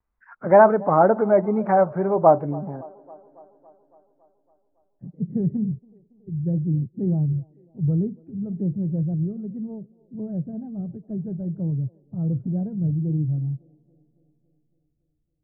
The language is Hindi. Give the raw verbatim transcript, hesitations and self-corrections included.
अगर आपने पहाड़ों पे मैगी नहीं खाया फिर वो बात नहीं है। एग्जैक्टली सही बात है। भले मतलब टेस्ट में कैसा भी हो, लेकिन वो वो ऐसा है ना, वहाँ पे कल्चर टाइप का हो गया, पहाड़ों पे जा रहे हैं मैगी जरूर खाना है।